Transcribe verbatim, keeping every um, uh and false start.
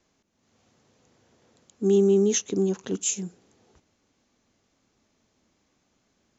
мимимишки мне включи